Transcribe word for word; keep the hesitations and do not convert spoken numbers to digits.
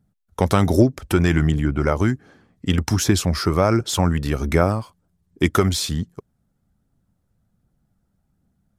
Quand un groupe tenait le milieu de la rue, il poussait son cheval sans lui dire gare, et comme si,